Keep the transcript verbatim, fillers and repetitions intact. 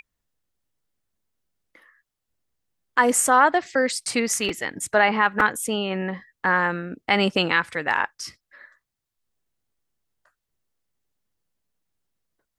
I saw the first two seasons, but I have not seen um, anything after that.